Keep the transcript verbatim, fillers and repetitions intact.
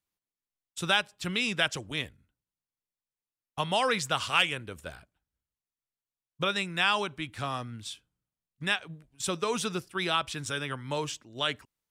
So that, to me, that's a win. Amari's the high end of that. But I think now it becomes, now, so those are the three options I think are most likely.